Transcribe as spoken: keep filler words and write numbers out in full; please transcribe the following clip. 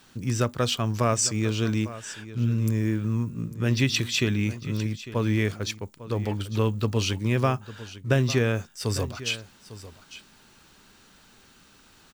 I zapraszam Was, jeżeli będziecie chcieli podjechać do, do, do Bożygniewa, będzie co zobaczyć.